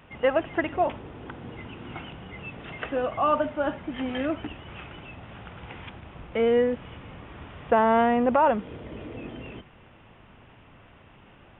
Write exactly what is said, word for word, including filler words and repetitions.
it looks pretty cool. So all that's left to do is sign the bottom.